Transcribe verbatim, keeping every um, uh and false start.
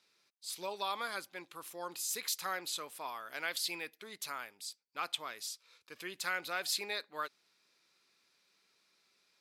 Slow Llama has been performed six times so far, and I've seen it three times, not twice. The three times I've seen it were